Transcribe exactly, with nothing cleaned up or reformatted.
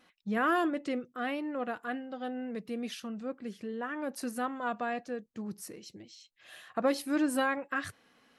Ja, mit dem einen oder anderen, mit dem ich schon wirklich lange zusammenarbeite, duze ich mich. Aber ich würde sagen,